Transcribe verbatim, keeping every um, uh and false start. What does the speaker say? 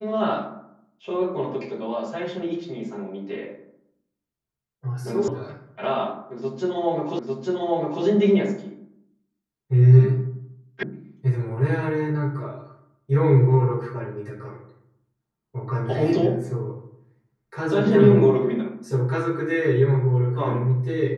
は、小学校の時とかは最初にいちにさんを見てあ、なんかそっそうなんや。から、そっちの方がこそっちの方が個人的には好き。えー、え、でも俺あれなんか、よん、ご、ろくから見たかも。わかんあ、ないけど、本当？そう。家最初によん、族、ご、ろく見たの？そう、家族でよん、ご、ろくから見あて、